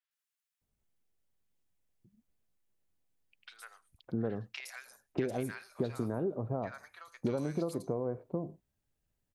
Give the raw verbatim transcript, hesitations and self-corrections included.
claro. Que al, que Que al, final, que o al sea, final, o yo sea, también creo que yo todo también creo que esto, todo esto